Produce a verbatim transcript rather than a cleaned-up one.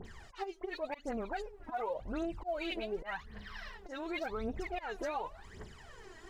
하실 것 같은 흙은 바로 눈, 코, 입입니다. 제목에서 보니 특이하죠?